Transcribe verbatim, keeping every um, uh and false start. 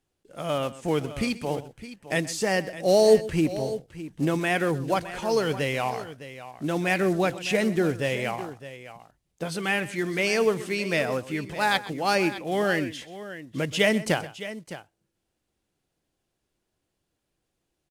uh, for the people and said all people, no matter what color they are, no matter what gender they are. Doesn't matter if you're male or female, if you're black, white, orange, magenta.